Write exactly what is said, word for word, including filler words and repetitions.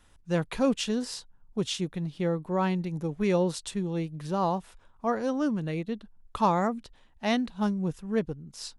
Their coaches, which you can hear grinding the wheels two leagues off, are illuminated, carved, and hung with ribbons.